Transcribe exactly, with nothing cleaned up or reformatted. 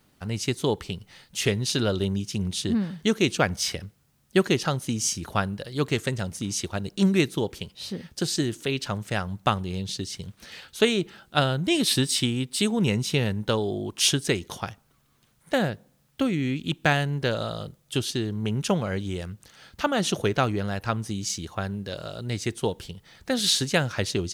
把那些作品诠释了淋漓尽致、嗯、又可以赚钱，又可以唱自己喜欢的，又可以分享自己喜欢的音乐作品，是，这是非常非常棒的一件事情。所以呃，那个时期几乎年轻人都吃这一块，但对于一般的就是民众而言，他们还是回到原来他们自己喜欢的那些作品，但是实际上还是有一些